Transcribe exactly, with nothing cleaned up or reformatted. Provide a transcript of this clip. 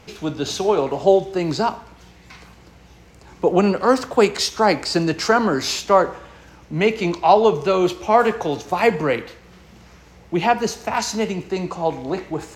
with the soil to hold things up. But when an earthquake strikes and the tremors start making all of those particles vibrate, we have this fascinating thing called liquefaction.